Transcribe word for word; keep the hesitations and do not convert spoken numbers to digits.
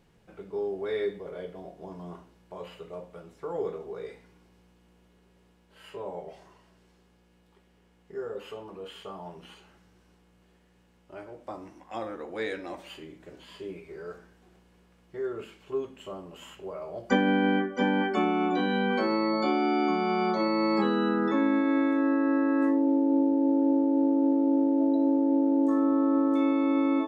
to go away, but I don't want to bust it up and throw it away. So here are some of the sounds. I hope I'm out of the way enough so you can see here. Here's flutes on the swell.